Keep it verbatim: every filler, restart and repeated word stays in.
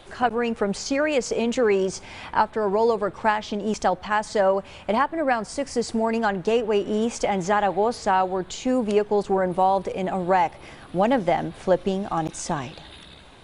Recovering from serious injuries after a rollover crash in East El Paso. It happened around six this morning on Gateway East and Zaragoza, where two vehicles were involved in a wreck, one of them flipping on its side.